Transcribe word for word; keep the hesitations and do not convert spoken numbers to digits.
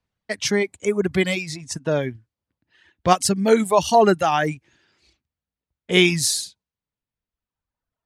electric, it would have been easy to do. But to move a holiday is